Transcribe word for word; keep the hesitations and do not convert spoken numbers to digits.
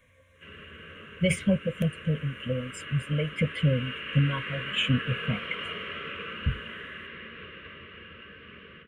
This hypothetical influence was later termed the Maharishi effect.